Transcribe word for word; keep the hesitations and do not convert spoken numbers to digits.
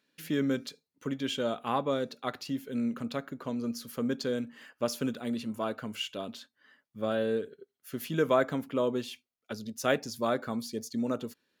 viel mit politischer Arbeit aktiv in Kontakt gekommen sind, zu vermitteln, was findet eigentlich im Wahlkampf statt. Weil für viele Wahlkampf, glaube ich, also die Zeit des Wahlkampfs, jetzt die Monate